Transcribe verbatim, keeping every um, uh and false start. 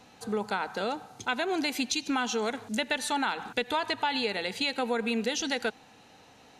blocată, avem un deficit major de personal pe toate palierele, fie că vorbim de judecători,